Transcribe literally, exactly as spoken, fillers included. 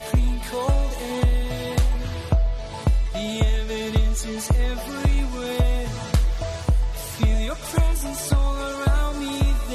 Clean cold air, the evidence is everywhere. Feel your presence all around me.